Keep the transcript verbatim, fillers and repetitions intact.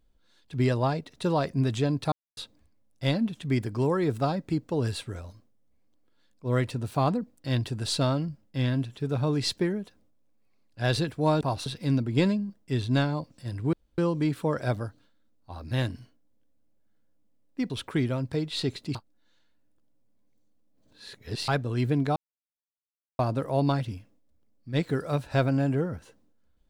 to be a light to lighten the Gentiles, and to be the glory of thy people Israel. Glory to the Father, and to the Son, and to the Holy Spirit, as it was in the beginning, is now, and will be forever. Amen. People's Creed on page sixty. I believe in God, Father Almighty, maker of heaven and earth,